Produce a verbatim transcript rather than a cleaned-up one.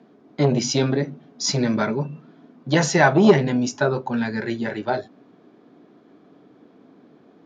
En diciembre, sin embargo, ya se había enemistado con la guerrilla rival.